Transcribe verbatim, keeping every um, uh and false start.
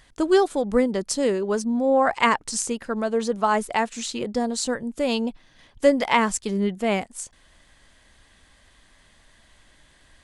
The willful Brenda, too, was more apt to seek her mother's advice after she had done a certain thing than to ask it in advance.